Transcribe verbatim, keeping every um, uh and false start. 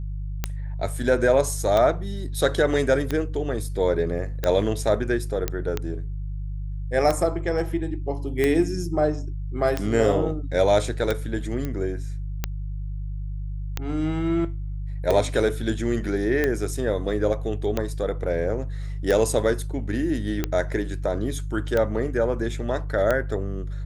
A filha dela sabe, só que a mãe dela inventou uma história, né? Ela não sabe da história verdadeira. Ela sabe que ela é filha de portugueses, mas, mas não. Não, ela acha que ela é filha de um inglês. Hum, Ela acha que ela é filha de um inglês, assim, a mãe dela contou uma história pra ela, e ela só vai descobrir e acreditar nisso porque a mãe dela deixa uma carta, um,